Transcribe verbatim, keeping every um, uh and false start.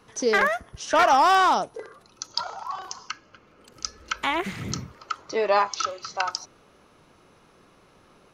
Dude, shut up! Dude, actually, stop.